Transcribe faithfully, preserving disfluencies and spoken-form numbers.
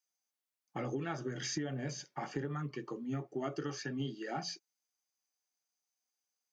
Algunas versiones afirman que comió cuatro semillas